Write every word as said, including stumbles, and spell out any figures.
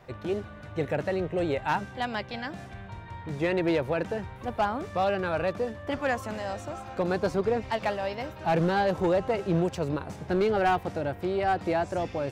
King, y el cartel incluye a La Máquina, Johnny Villafuerte, The Pound, Paola Navarrete, Tripulación de Osos, Cometa Sucre, Alcaloides, Armada de Juguete y muchos más. También habrá fotografía, teatro, poesía.